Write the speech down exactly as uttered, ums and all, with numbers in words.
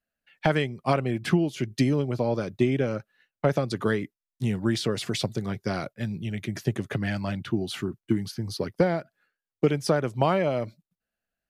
having automated tools for dealing with all that data, Python's a great, you know, resource for something like that. And, you know, you can think of command line tools for doing things like that. But inside of Maya,